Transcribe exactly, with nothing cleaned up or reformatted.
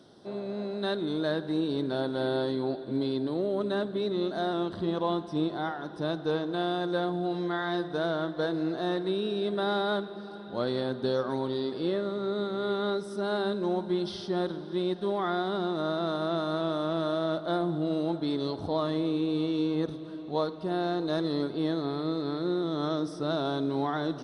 إن الذين لا يؤمنون بالآخرة أعتدنا لهم عذابا أليما ويدعو الإنسان بالشر دعاءه بالخير وكان الإنسان عجولا